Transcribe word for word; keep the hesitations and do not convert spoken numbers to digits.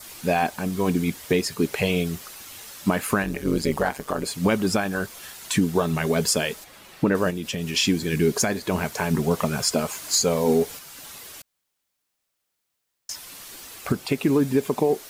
that I'm going to be basically paying my friend, who is a graphic artist and web designer, to run my website. Whenever I need changes, she was going to do it, because I just don't have time to work on that stuff. So particularly difficult